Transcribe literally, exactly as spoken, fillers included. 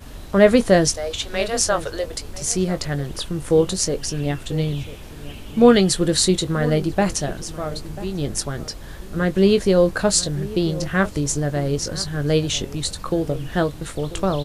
On every Thursday she made herself at liberty to see her tenants from four to six in the afternoon. Mornings would have suited my lady better as far as convenience went, and I believe the old custom had been to have these levees, as her ladyship used to call them, held before twelve.